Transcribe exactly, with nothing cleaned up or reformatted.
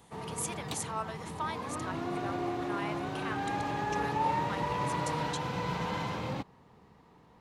I consider Miss Harlow the finest type of young woman I have encountered during all my years of teaching.